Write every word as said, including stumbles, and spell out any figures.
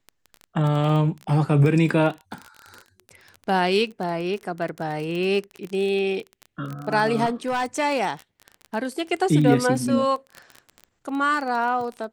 Em, apa kabar nih Kak? Baik, baik, kabar baik. Ini Eh, peralihan cuaca ya. Harusnya kita sudah iya sih bener. masuk kemarau,